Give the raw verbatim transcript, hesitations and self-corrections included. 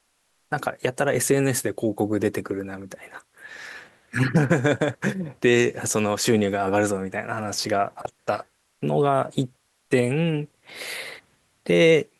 なんか、やったら エスエヌエス で広告出てくるな、みたいな。で、その収入が上がるぞ、みたいな話があったのが一点。で、